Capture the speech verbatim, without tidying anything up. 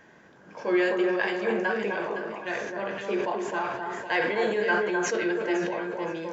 Korea thing where I knew nothing about like like all the K-pop stuff. I really knew nothing, so it was damn boring for me.